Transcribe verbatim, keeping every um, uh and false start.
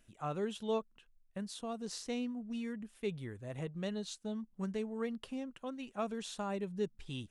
The others looked and saw the same weird figure that had menaced them when they were encamped on the other side of the peak.